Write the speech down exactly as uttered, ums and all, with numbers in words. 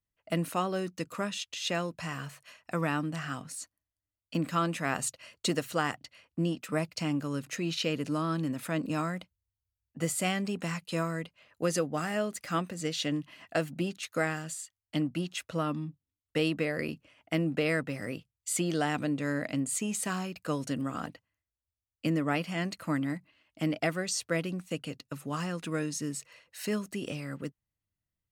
and followed the crushed shell path around the house. In contrast to the flat, neat rectangle of tree-shaded lawn in the front yard, the sandy backyard was a wild composition of beach grass and beach plum, bayberry and bearberry, sea lavender and seaside goldenrod. In the right-hand corner, an ever-spreading thicket of wild roses filled the air with